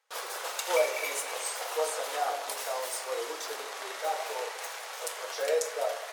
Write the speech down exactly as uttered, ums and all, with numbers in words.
ko je Hristos, ko sam ja, pitao svoje učenike i tako od početka